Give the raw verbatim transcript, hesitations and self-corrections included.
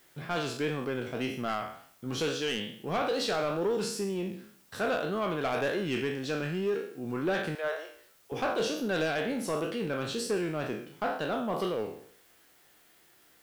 الحاجز بينهم وبين الحديث مع المشجعين، وهذا الشيء على مرور السنين خلق نوع من العدائية بين الجماهير وملاك النادي. وحتى شفنا لاعبين سابقين لمانشستر يونايتد حتى لما طلعوا